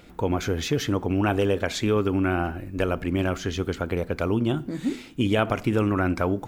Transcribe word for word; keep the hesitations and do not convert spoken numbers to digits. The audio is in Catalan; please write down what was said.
com a associació, sinó com una delegació d'una, de la primera associació que es va crear a Catalunya, uh-huh. i ja a partir del noranta-u